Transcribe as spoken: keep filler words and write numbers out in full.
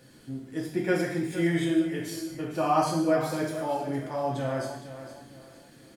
It's because of confusion. It's the Dawson website's fault. We apologize.